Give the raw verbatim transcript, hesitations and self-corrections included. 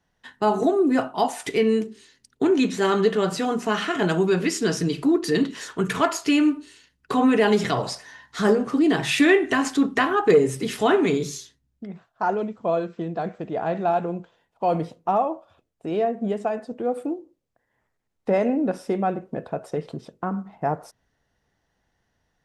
warum wir oft in unliebsamen Situationen verharren, wo wir wissen, dass sie nicht gut sind und trotzdem kommen wir da nicht raus. Hallo Corinna, schön, dass du da bist. Ich freue mich. Hallo Nicole, vielen Dank für die Einladung. Ich freue mich auch sehr, hier sein zu dürfen, denn das Thema liegt mir tatsächlich am Herzen.